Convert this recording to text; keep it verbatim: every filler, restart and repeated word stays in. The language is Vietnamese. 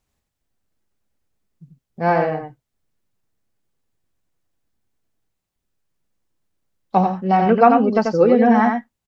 Rồi rồi. Ồ, làm nước mắm người ta sửa vô nữa hả?